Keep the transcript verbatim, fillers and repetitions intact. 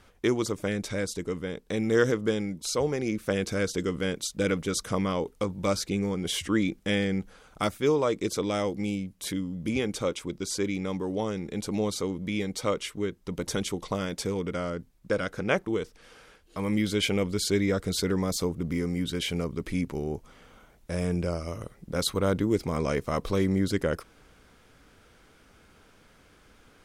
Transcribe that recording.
It was a fantastic event. And there have been so many fantastic events that have just come out of busking on the street. And I feel like it's allowed me to be in touch with the city, number one, and to more so be in touch with the potential clientele that I that I connect with. I'm a musician of the city. I consider myself to be a musician of the people. And uh, that's what I do with my life. I play music. I